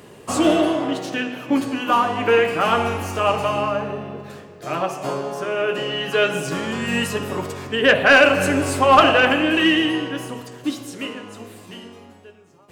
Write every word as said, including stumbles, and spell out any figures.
So nicht still und bleibe ganz dabei, dass außer dieser süßen Frucht die herzensvolle Liebessucht nichts mehr zu